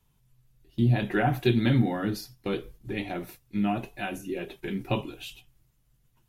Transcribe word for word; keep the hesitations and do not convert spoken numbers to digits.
He had drafted memoirs, but they have not as yet been published.